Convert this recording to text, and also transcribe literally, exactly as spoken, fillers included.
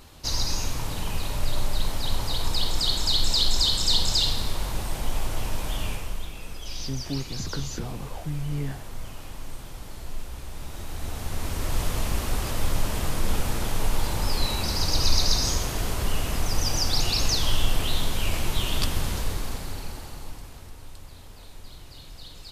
Сегодня сказала хуйня.